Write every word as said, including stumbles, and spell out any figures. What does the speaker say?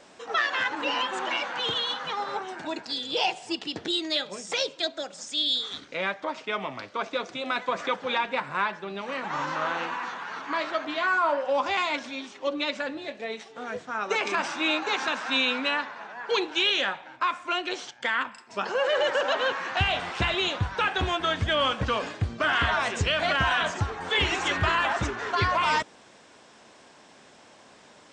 Parabéns, Clebinho! Porque esse pepino eu Oi? sei que eu torci. É, torceu, mamãe. Torceu sim, mas torceu pro lado errado, não é, mamãe? Mas, ô Bial, ô Regis, ô minhas amigas... Ai, fala. Deixa assim, deixa assim, né? Um dia, a franga escapa. Ei, Celinho, todo mundo junto. Bate, rebate, finge que bate e bate.